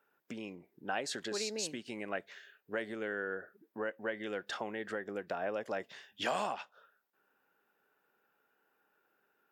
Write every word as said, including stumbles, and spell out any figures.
being nice or just speaking in like regular re- regular tonnage, regular dialect, like yeah.